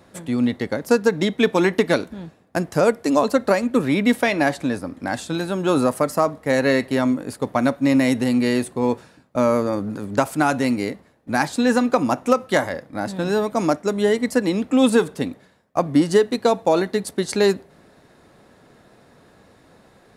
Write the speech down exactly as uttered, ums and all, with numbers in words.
unity का. So it's a deeply political. Hmm. And third thing also trying to redefine nationalism. Nationalism जो जफर साहब कह रहे हैं कि हम इसको पनपने नहीं देंगे, इसको दफना देंगे. Nationalism का मतलब क्या है? Nationalism hmm. का मतलब यह है कि it's an inclusive thing. अब बीजेपी का पॉलिटिक्स पिछले